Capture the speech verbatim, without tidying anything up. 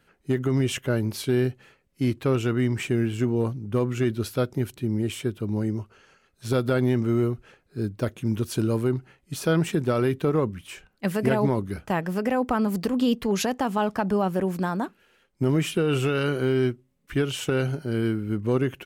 jego mieszkańcy i to, żeby im się żyło dobrze i dostatnie w tym mieście, to moim zadaniem było takim docelowym i staram się dalej to robić, wygrał, jak mogę. Tak, wygrał pan w drugiej turze. Ta walka była wyrównana? No myślę, że pierwsze wybory,